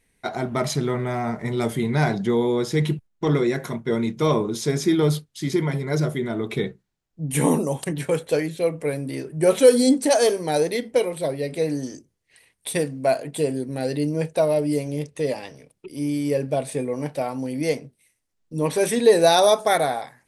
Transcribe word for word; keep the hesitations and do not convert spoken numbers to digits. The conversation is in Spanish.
a- al Barcelona en la final. Yo ese equipo lo veía campeón y todo. ¿Usted sí, los, sí se imagina esa final o qué? Yo no, yo estoy sorprendido. Yo soy hincha del Madrid, pero sabía que el, que el, Ba- que el Madrid no estaba bien este año y el Barcelona estaba muy bien. No sé si le daba para,